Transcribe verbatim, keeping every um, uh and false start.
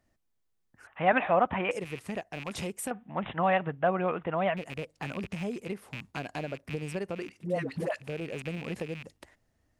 هيعمل حوارات، هيقرف الفرق. انا ما قلتش هيكسب، ما قلتش ان هو ياخد الدوري، ولا قلت ان هو يعمل اداء، انا قلت هيقرفهم. انا انا بك- بالنسبه لي طريقه لعب الفرق الدوري الاسباني مقرفه جدا.